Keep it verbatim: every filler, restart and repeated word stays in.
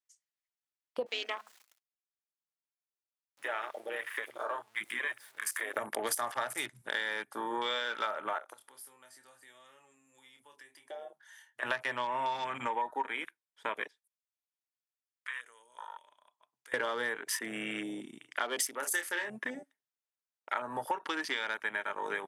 Qué pena. Ya, hombre, que claro, ¿qué quieres? Es que tampoco es tan fácil. Eh, tú eh, la, la- te has puesto en una situación muy hipotética en la que no, no va a ocurrir, ¿sabes? Pero, pero a ver, si, a ver, si vas de frente, a lo mejor puedes llegar a tener algo de